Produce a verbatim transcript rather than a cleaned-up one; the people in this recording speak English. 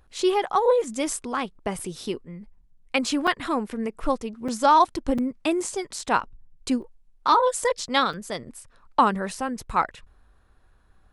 She had always disliked Bessie Houghton, and she went home from the quilting resolved to put an instant stop to all such nonsense on her son's part.